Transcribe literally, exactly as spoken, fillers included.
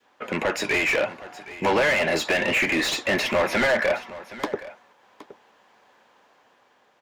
in parts of Asia, Mullerian has been introduced into North America.